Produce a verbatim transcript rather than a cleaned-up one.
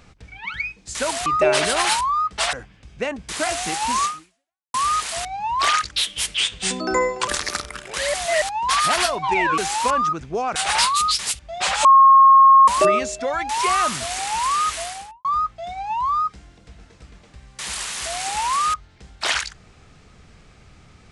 Soak the dino, then press it to squeeze. Hello, baby. A sponge with water. Prehistoric gems.